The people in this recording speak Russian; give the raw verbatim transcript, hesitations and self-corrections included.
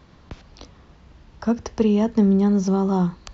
как ты приятно меня назвала